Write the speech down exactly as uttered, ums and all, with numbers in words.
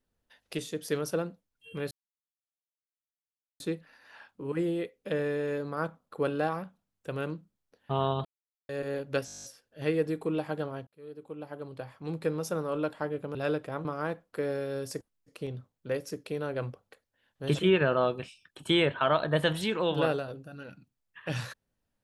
كيس شيبسي مثلا. ماشي. ومعاك ولاعة. تمام. اه. آه، بس هي دي كل حاجة معاك، هي دي كل حاجة متاحة. ممكن مثلا أقول لك حاجة كمان لك يا عم، معاك آه، سكينة، لقيت سكينة جنبك. ماشي. كتير يا راجل، كتير حرام، ده تفجير لا اوفر. لا ده أنا